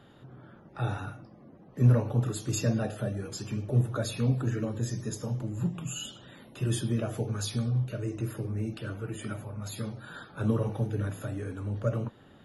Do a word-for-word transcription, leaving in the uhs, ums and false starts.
à une rencontre spéciale Nightfire. C'est une convocation que je lance cet instant pour vous tous qui recevez la formation, qui avez été formés, qui avez reçu la formation à nos rencontres de Nightfire. Ne manquez pas donc